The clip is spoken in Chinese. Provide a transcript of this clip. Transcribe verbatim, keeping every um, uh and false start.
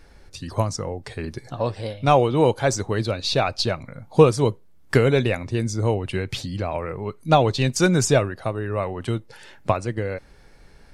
体况是 OK 的 OK。 那我如果开始回转下降了，或者是我隔了两天之后我觉得疲劳了，我那我今天真的是要 recovery ride， 我就把这个